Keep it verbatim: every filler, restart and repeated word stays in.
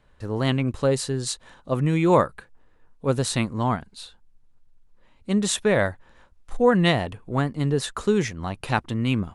to the landing places of New York or the Saint Lawrence. In despair, poor Ned went into seclusion like Captain Nemo.